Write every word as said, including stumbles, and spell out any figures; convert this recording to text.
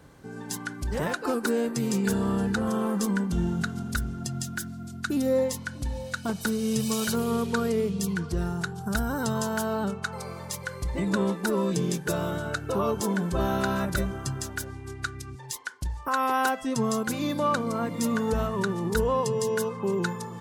jẹ́ kó gbé mi Ọlọ́run mi. Iye àti ìmọ̀nà ọmọ ènìjà ní gbogbo ìgbà tógun bá dé. Àti mọ̀ mímọ́ àdúrà òwò.